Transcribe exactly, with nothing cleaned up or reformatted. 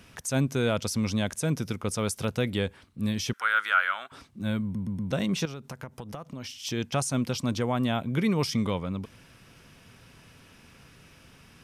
akcenty, a czasem już nie akcenty, tylko całe strategie się pojawiają. Wydaje mi się, że taka podatność czasem też na działania greenwashingowe. No bo